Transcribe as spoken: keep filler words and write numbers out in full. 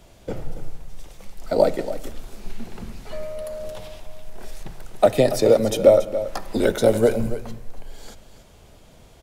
I like it, like it. I can't say that much about lyrics I've written.